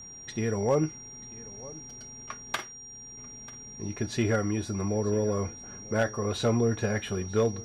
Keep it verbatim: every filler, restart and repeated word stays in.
sixty-eight oh one. And you can see here I'm using the Motorola macro assembler to actually build